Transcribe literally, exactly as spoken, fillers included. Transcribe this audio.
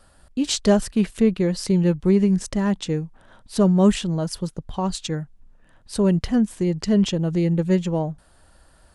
Each dusky figure seemed a breathing statue, so motionless was the posture, so intense the attention of the individual.